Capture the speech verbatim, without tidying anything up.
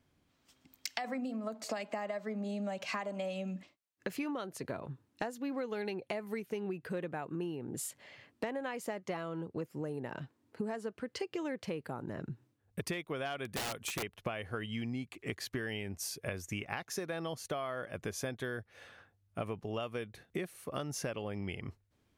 every meme looked like that. Every meme like had a name. A few months ago, as we were learning everything we could about memes, Ben and I sat down with Lena, who has a particular take on them. A take without a doubt shaped by her unique experience as the accidental star at the center of a beloved, if unsettling, meme.